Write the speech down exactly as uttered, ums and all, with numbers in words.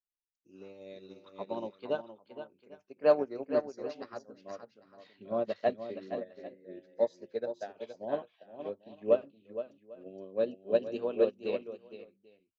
ل للحضانة وكده، بافتكر أول يوم ما بانساهوش لحد النهارده، اللي هو دخلت ال الفصل كده بتاع الحضانة اللي هو كي جي واحد ووال والدي هو اللي ودّاني.